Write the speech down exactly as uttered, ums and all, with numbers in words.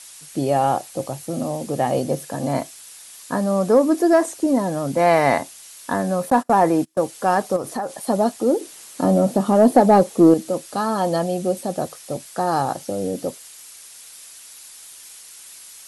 ピアとかそのぐらいですかね。あの、動物が好きなので、あの、サファリとか、あとさ砂漠あの、サハラ砂漠とか、ナミブ砂漠とか、そういうと